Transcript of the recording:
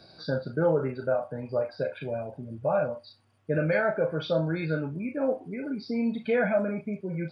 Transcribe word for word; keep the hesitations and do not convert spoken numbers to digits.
sensibilities about things like sexuality and violence. In America, for some reason, we don't really seem to care how many people you